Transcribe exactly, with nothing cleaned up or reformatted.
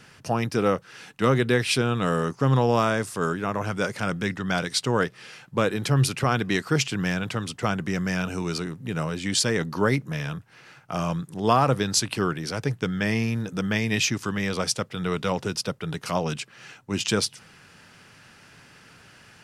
point at a drug addiction or a criminal life, or, you know, I don't have that kind of big dramatic story. But in terms of trying to be a Christian man, in terms of trying to be a man who is, a, you know, as you say, a great man, um, a lot of insecurities. I think the main the main issue for me as I stepped into adulthood, stepped into college, was just